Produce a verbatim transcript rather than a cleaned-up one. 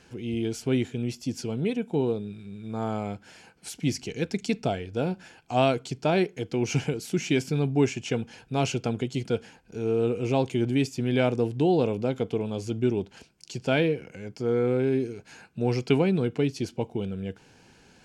и своих инвестиций в Америку на, в списке, это Китай, да, а Китай это уже существенно больше, чем наши там каких-то э, жалких двести миллиардов долларов, да, которые у нас заберут. Китай это может и войной пойти спокойно, мне кажется.